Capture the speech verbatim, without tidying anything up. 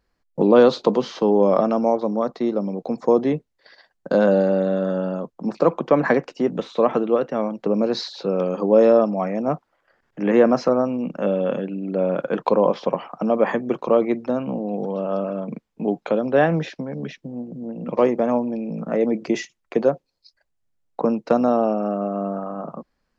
والله يا اسطى، بص، هو انا معظم وقتي لما بكون فاضي آه مفترض كنت بعمل حاجات كتير، بس الصراحه دلوقتي أنا كنت بمارس آه هوايه معينه، اللي هي مثلا آه ال- القراءه. الصراحه انا بحب القراءه جدا، و- آه، والكلام ده يعني مش مش من قريب، يعني هو من ايام الجيش كده. كنت انا